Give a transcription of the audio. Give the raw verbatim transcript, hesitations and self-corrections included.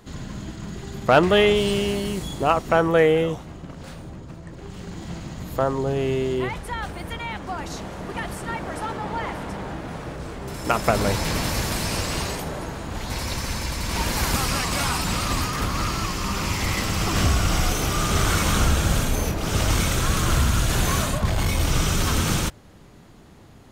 Friendly, not friendly. Friendly. Heads up, it's an ambush. We got snipers on the left. Not friendly.